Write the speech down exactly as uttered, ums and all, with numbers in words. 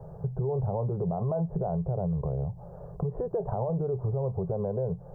들어온 당원들도 만만치가 않다라는 거예요. 그럼 실제 당원들의 구성을 보자면은